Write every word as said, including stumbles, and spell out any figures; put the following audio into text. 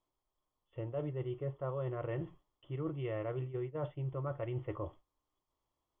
Sendabiderik ez dagoen arren, kirurgia erabili ohi da sintomak arintzeko.